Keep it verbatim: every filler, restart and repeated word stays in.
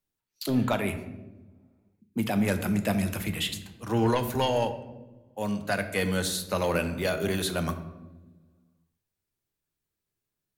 Unkari, mitä mieltä, mitä mieltä Fideszistä? Rule of law on tärkeä myös talouden ja yrityselämän